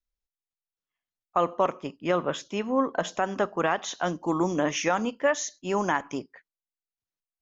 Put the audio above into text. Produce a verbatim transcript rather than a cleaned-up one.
El pòrtic i el vestíbul estan decorats amb columnes jòniques i un àtic.